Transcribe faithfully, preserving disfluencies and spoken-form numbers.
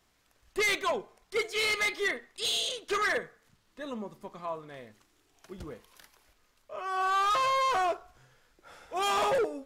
There you go! Get your head back here! Eee! Come here! That little motherfucker hauling ass. Where you at? Ah! Oh!